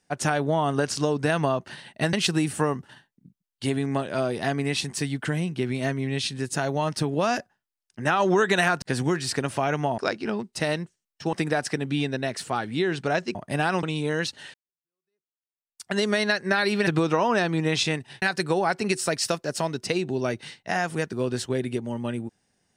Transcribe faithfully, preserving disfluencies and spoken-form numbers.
Taiwan, let's load them up, and eventually from giving uh, ammunition to Ukraine, giving ammunition to Taiwan, to what? Now we're going to have to, because we're just going to fight them all. Like, you know, ten, twelve, I think that's going to be in the next five years, but I think, and I don't know, twenty years, and they may not, not even have to build their own ammunition, have to go. I think it's like stuff that's on the table. Like, eh, if we have to go this way to get more money,